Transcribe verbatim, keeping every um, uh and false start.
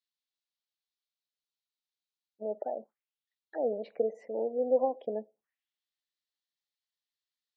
Meu pai. Ah, a gente cresceu ouvindo rock, né?